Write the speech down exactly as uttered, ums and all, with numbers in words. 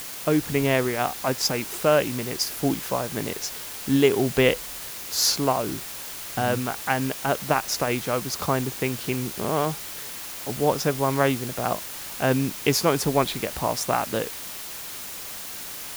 opening area, I'd say thirty minutes, forty-five minutes, little bit slow. Um, and at that stage, I was kind of thinking, oh, what's everyone raving about? Um, it's not until once you get past that that